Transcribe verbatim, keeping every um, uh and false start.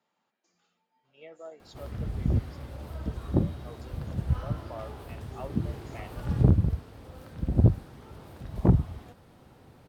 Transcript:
Nearby historical buildings include the courthouses, dog park, and outlet manor.